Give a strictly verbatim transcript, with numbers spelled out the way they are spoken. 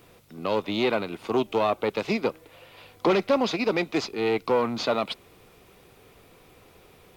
no dieran el fruto apetecido. Conectamos seguidamente eh, con San Abst...